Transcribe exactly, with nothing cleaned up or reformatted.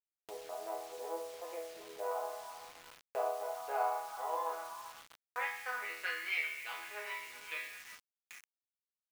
만나보도록 하겠습니다. 자, 어, 팔삼일사님 남편의